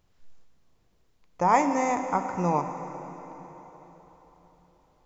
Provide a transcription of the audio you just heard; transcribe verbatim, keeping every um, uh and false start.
тайное окно